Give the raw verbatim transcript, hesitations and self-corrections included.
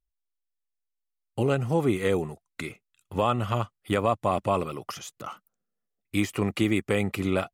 Olen hovieunukki, vanha ja vapaa palveluksesta. Istun kivipenkillä